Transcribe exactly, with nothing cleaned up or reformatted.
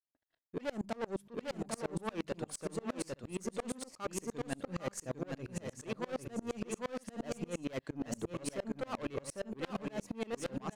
Ylen taloustutkimuksessa voitetussa viisitoista kaksikymmentäyhdeksän vuotiaista rikollisista miehistä lähes neljäkymmentä prosenttia oli Ylen mielestä